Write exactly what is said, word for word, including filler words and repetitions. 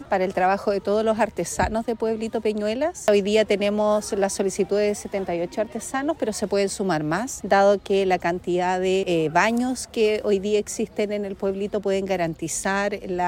para el trabajo de todos los artesanos de Pueblito Peñuelas. Hoy día tenemos la solicitud de setenta y ocho artesanos, pero se pueden sumar más, dado que la cantidad de eh, baños que hoy día existen en el pueblito pueden garantizar la